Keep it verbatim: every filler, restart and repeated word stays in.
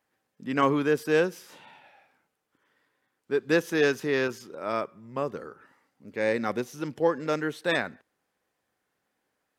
Do you know who this is? That this is his uh, mother. Okay, now this is important to understand.